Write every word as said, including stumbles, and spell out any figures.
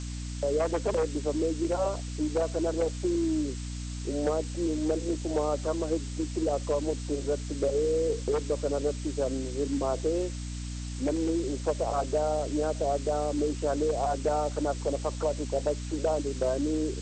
yaada kana eebbifamee jira. Siidaa kanarratti ummati uummanni kumaatama hedduutti lakkaa'amutti irratti ba'ee eebba kanarratti kan hirmaatee namni uffata aadaa, nyaata aadaa, meeshaalee aadaa kanaaf kana fakkaatu qabachuudhaan ba'anii